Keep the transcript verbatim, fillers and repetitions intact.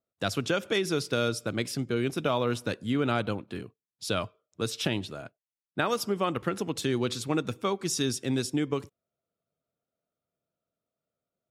That's what Jeff Bezos does. That makes him billions of dollars that you and I don't do. So let's change that. Now let's move on to principle two, which is one of the focuses in this new book.